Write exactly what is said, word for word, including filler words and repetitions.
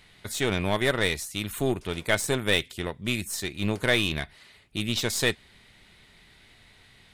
nuovi arresti, il furto di Castelvecchio, blitz in Ucraina, i diciassette